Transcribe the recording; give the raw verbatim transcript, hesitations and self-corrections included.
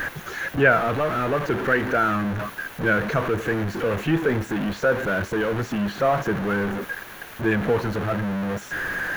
Yeah, I'd love, I'd love to break down, you know, a couple of things, or a few things that you said there. So you, obviously you started with the importance of having the most